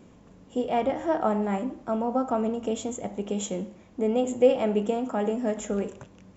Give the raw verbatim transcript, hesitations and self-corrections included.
He added her on Line a mobile communications application the next day and began calling her through it